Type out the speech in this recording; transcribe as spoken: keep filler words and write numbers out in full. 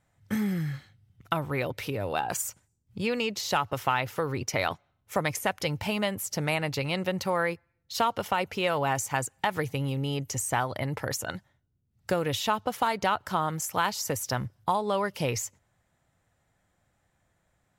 A real P O S. You need Shopify for retail. From accepting payments to managing inventory, Shopify P O S has everything you need to sell in person. Go to shopify.com slash system, all lowercase.